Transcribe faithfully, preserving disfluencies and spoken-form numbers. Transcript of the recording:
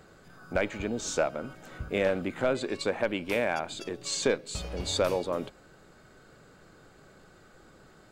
Nitrogen is seven, and because it's a heavy gas, it sits and settles on